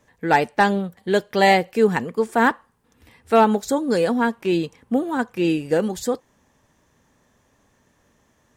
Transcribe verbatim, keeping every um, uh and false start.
loại tăng Leclerc kiêu hãnh của Pháp. Và một số người ở Hoa Kỳ muốn Hoa Kỳ gửi một số